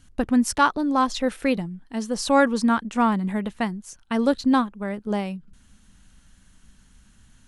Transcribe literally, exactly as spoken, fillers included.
But when Scotland lost her freedom, as the sword was not drawn in her defence, I looked not where it lay.